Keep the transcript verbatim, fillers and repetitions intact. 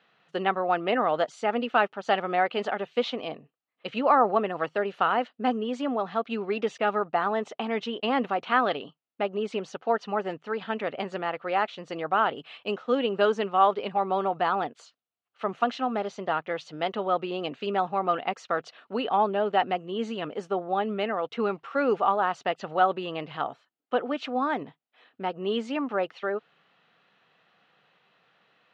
the number one mineral that seventy-five percent of Americans are deficient in. If you are a woman over thirty-five, magnesium will help you rediscover balance, energy, and vitality. Magnesium supports more than three hundred enzymatic reactions in your body, including those involved in hormonal balance. From functional medicine doctors to mental well-being and female hormone experts, we all know that magnesium is the one mineral to improve all aspects of well-being and health. But which one? Magnesium Breakthrough